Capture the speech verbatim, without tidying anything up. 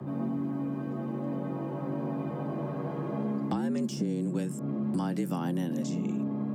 I'm in tune with my divine energy.